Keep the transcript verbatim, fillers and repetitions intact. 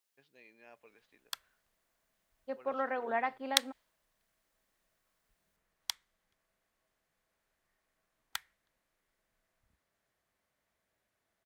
Ni nada por el estilo. Que por, por lo regular aquí las...